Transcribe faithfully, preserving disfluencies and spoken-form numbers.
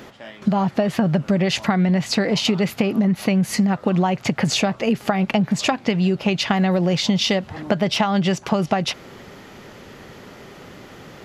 The office of the British Prime Minister issued a statement saying Sunak would like to construct a frank and constructive U K China relationship, but the challenges posed by China